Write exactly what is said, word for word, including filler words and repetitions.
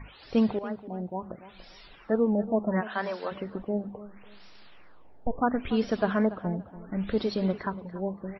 Think wise man walketh. Little nipple can have honey water to drink. Take out a piece of the honeycomb and put it in the cup of water.